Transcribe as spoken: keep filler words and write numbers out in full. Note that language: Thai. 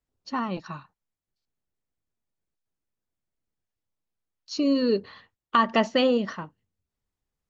ใช่ค่ะชื่ออากาเซ่ค่ะ